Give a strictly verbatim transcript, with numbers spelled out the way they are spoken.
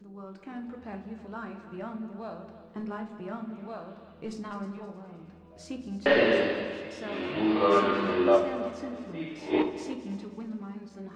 The world can prepare you for life beyond the world, and life beyond the world is now in your world, seeking to execute itself, seeking to extend its influence, seeking to win the minds and